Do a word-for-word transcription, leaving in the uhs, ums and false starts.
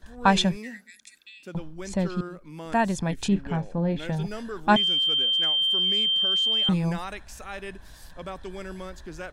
I shall... said he. That is my chief consolation. There's a number of reasons for this. Now, for me personally, I'm not excited about the winter months because that